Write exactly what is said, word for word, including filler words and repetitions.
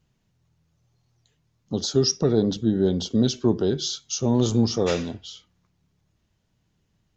Els seus parents vivents més propers són les musaranyes.